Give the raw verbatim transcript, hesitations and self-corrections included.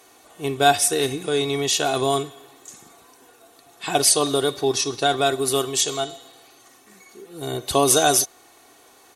این بحث احیای نیمه شعبان هر سال داره پرشورتر برگزار میشه. من تازه از